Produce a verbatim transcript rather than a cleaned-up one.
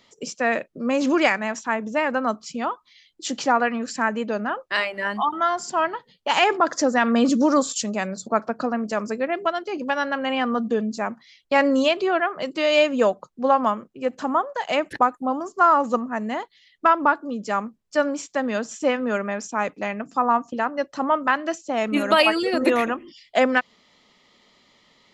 işte mecbur yani ev sahibi bizi evden atıyor. Şu kiraların yükseldiği dönem. Aynen. Ondan sonra ya ev bakacağız yani mecburuz çünkü yani sokakta kalamayacağımıza göre. Bana diyor ki ben annemlerin yanına döneceğim. Yani niye diyorum? E diyor ev yok. Bulamam. Ya tamam da ev bakmamız lazım hani. Ben bakmayacağım. Canım istemiyor. Sevmiyorum ev sahiplerini falan filan. Ya tamam ben de sevmiyorum. Biz bayılıyorduk. Emlak